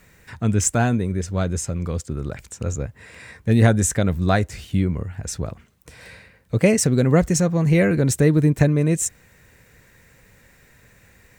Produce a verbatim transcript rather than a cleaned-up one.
understanding this why the sun goes to the left. That's a, then you have this kind of light humor as well. Okay, so we're going to wrap this up on here. We're going to stay within ten minutes.